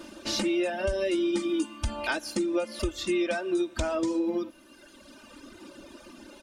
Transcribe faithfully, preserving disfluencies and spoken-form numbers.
し合い、明日はそ知らぬ顔